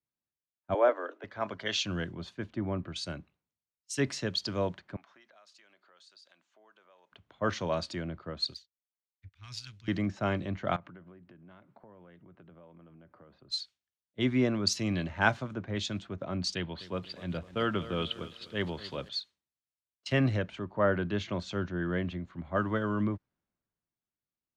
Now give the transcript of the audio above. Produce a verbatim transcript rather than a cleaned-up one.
However, the complication rate was fifty-one percent. Six hips developed complete osteonecrosis and four developed partial osteonecrosis. A positive bleeding sign intraoperatively did not correlate with the development of necrosis. A V N was seen in half of the patients with unstable slips and a third of those with stable slips. ten hips required additional surgery ranging from hardware removal